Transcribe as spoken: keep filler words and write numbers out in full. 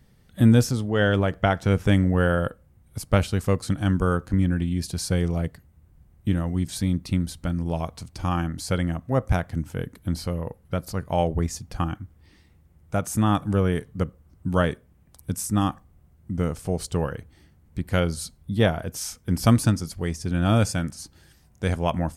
And this is where, like, back to the thing where especially folks in Ember community used to say, like, you know, we've seen teams spend lots of time setting up Webpack config. And so that's like all wasted time. That's not really the right. It's not the full story because, yeah, it's in some sense it's wasted. In another sense, they have a lot more